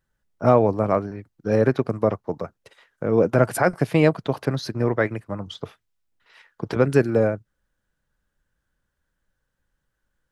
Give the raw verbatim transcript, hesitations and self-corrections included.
اه والله العظيم، ده يا ريته كان بارك والله. هو ده انا كنت ساعات، كان في ايام كنت واخد فيها نص جنيه وربع جنيه كمان يا مصطفى. كنت بنزل.